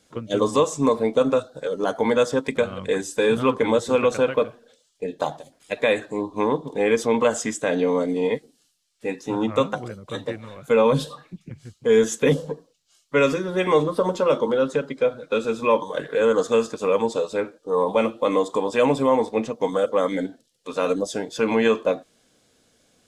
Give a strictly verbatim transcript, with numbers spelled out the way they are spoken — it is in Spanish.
A los dos nos encanta eh, la comida asiática. Ah, ok. Este es lo No, que ¿te más gusta el suelo hacer con tacataca? el tata. Acá, ujú, eres un racista, Giovanni, ¿eh? El chinito Ajá, tata. bueno, continúa. Pero bueno, este, pero sí, sí, sí, nos gusta mucho la comida asiática, entonces es la mayoría de las cosas que solemos hacer. Pero bueno, cuando nos conocíamos íbamos mucho a comer ramen. Pues además soy, soy muy otaku.